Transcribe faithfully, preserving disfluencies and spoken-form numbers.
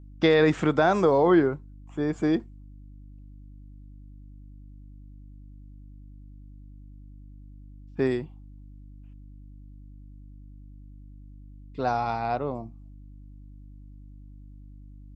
Que disfrutando, obvio. Sí, sí. Sí, claro.